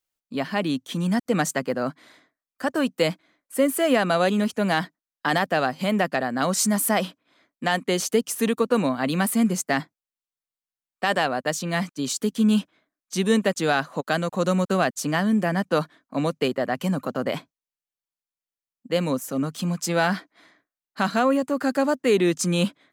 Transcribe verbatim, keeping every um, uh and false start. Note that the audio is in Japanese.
やはり気になってましたけど、かといって先生や周りの人があなたは変だから直しなさいなんて指摘することもありませんでした。ただ私が自主的に自分たちは他の子供とは違うんだなと思っていただけのことで。でもその気持ちは母親と関わっているうちに